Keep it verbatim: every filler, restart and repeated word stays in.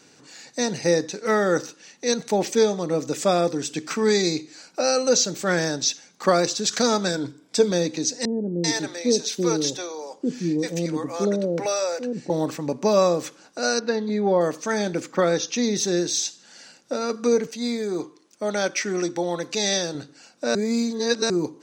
and head to earth in fulfillment of the Father's decree. Uh, listen, friends, Christ is coming to make his enemies, enemies his footstool. If you, if you are under the blood, and born from above, uh, then you are a friend of Christ Jesus. Uh, but if you are not truly born again, uh,